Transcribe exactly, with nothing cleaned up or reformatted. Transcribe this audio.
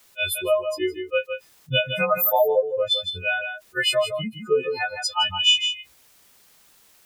as well too. But the kind of follow-up question to that, Rashawn, if you could have a time machine,